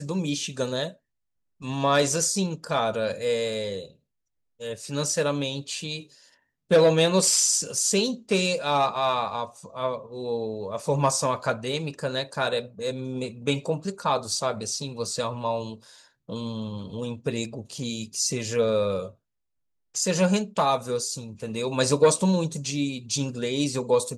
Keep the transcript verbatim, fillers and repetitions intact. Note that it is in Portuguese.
do Michigan, né? Mas assim, cara, é, é, financeiramente, pelo menos sem ter a, a, a, a, o- a formação acadêmica, né, cara, é, é me- bem complicado, sabe? Assim, você arrumar um, um, um emprego que, que seja que seja rentável, assim, entendeu? Mas eu gosto muito de, de inglês, eu gosto